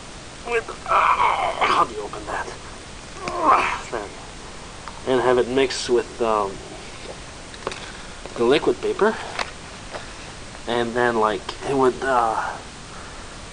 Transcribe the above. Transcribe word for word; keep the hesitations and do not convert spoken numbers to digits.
with, uh, how do you open that? There. And have it mixed with um, the liquid paper, and then like it would uh,